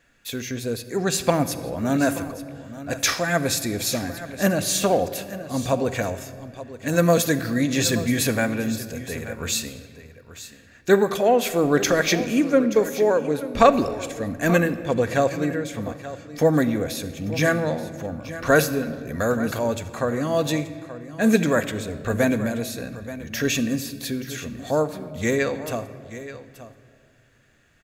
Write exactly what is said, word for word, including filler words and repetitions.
Researcher says irresponsible and unethical, a travesty of science, an assault on public health, and the most egregious abuse of evidence that they had ever seen. There were calls for retraction even before it was published from eminent public health leaders, from a former U S Surgeon General, former president of the American College of Cardiology, and the directors of preventive medicine, nutrition institutes from Harvard, Yale, Tufts.